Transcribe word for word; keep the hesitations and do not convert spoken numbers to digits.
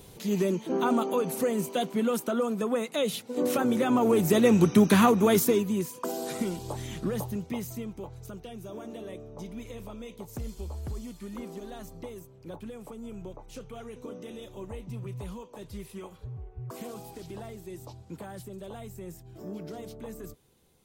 Then I'm my old friends that we lost along the way. Esh, family, I'm away. How do I say this? Rest in peace, simple. Sometimes I wonder, like, did we ever make it simple for you to live your last days? Ngatuleem for nyimbo, shot to a record delay already with the hope that if your health stabilizes, nka send a license, we'll drive places.